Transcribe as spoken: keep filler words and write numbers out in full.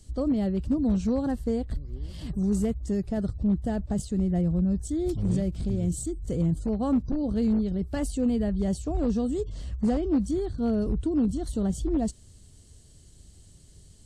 Tom est avec nous. Bonjour Rafik. Vous êtes cadre comptable passionné d'aéronautique. Oui. Vous avez créé un site et un forum pour réunir les passionnés d'aviation. Et aujourd'hui, vous allez nous dire, euh, tout nous dire sur la simulation.